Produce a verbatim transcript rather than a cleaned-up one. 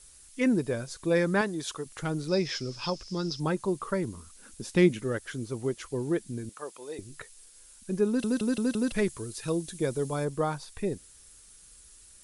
In the desk lay a manuscript translation of Hauptmann's Michael Kramer, the stage directions of which were written in purple ink, and a little, little, little, little papers held together by a brass pin.